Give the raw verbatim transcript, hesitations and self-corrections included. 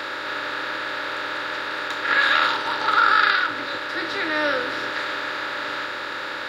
Touch your nose.